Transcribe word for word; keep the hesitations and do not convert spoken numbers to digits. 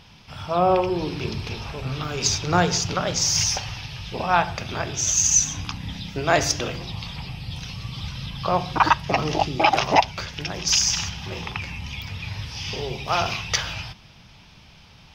How beautiful. Nice, nice, nice. What nice. Nice doing. Cock, monkey, dog. Nice. Make. Oh, what?